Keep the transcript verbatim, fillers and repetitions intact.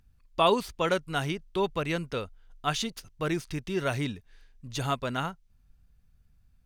पाऊस पडत नाही तोपर्यंत अशीच परिस्थिती राहील, जहाँपनाह.